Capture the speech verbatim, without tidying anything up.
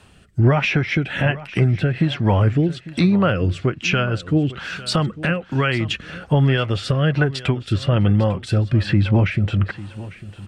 Russia should hack into his rivals' emails, which uh, has caused some outrage on the other side. Let's talk to Simon Marks, L B C's Washington.